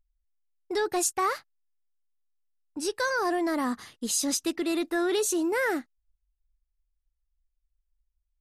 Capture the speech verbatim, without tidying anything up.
どうかした？時間あるなら一緒してくれると嬉しいな。